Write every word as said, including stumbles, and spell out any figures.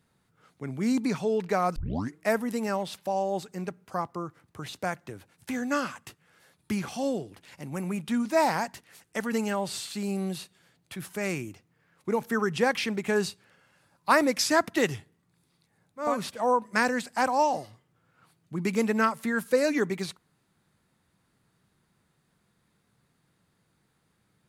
When we behold God's glory, everything else falls into proper perspective. Fear not. Behold. And when we do that, everything else seems to fade. We don't fear rejection because I'm accepted most or matters at all. We begin to not fear failure because